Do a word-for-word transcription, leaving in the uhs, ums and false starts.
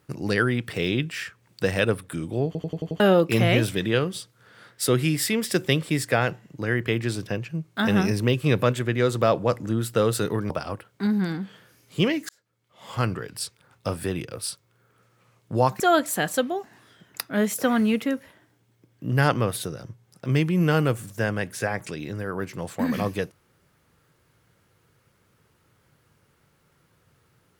Larry Page, the head of Google, okay. in his videos. So he seems to think he's got Larry Page's attention, uh-huh. and is making a bunch of videos about what lose those or about. Mm-hmm. He makes hundreds of videos. Walk- still accessible? Are they still on YouTube? Not most of them. Maybe none of them exactly in their original form, and I'll get